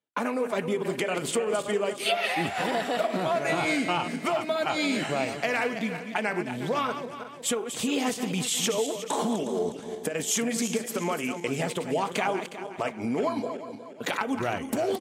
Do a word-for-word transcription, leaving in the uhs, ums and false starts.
I don't know if I'd be able to get out of the store without being like, yeah, the money, the money. Right. And I would be, and I would run. So he has to be so cool that as soon as he gets the money and he has to walk out like normal, like I would right. bolt